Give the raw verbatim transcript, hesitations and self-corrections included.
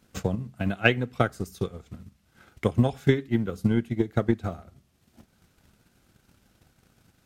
davon, eine eigene Praxis zu öffnen. Doch noch fehlt ihm das nötige Kapital.